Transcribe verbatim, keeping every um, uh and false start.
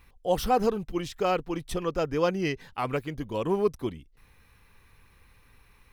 অসাধারণ পরিষ্কার পরিচ্ছন্নতা দেওয়া নিয়ে আমরা কিন্তু গর্ববোধ করি।